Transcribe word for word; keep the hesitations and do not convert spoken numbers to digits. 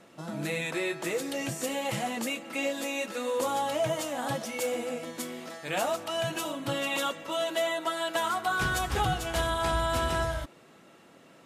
मेरे दिल से है निकली दुआएं आज ये, रब नू मैं अपने